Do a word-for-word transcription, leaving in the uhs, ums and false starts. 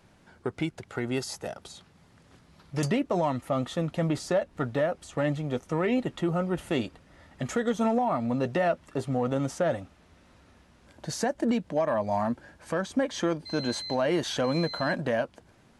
Repeat the previous steps. The deep alarm function can be set for depths ranging to three to two hundred feet and triggers an alarm when the depth is more than the setting. To set the deep water alarm, first make sure that the display is showing the current depth,